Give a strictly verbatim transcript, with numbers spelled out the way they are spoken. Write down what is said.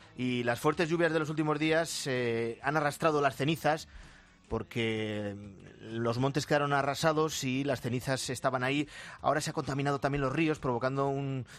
y las fuertes lluvias de los últimos días eh, han arrastrado las cenizas, porque los montes quedaron arrasados y las cenizas estaban ahí. Ahora se han contaminado también los ríos, provocando un